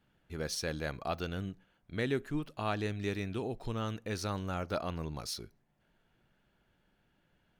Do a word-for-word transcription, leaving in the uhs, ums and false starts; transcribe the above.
ve sellem adının melekût alemlerinde okunan ezanlarda anılması.